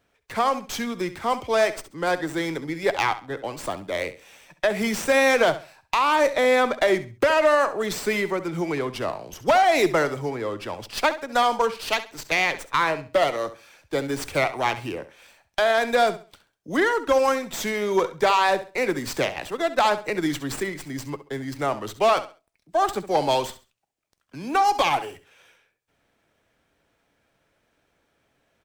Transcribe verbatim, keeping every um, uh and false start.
come to the Complex Magazine media outlet on Sunday, and he said, I am a better receiver than Julio Jones, way better than Julio Jones. Check the numbers, check the stats. I am better than this cat right here. And uh, we're going to dive into these stats. We're going to dive into these receipts and these, and these numbers. But first and foremost, nobody